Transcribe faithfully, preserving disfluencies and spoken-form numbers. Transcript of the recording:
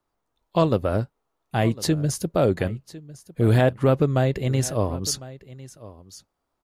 Oliver, aide to Mister Bogan, who had Rubbermaid in his arms.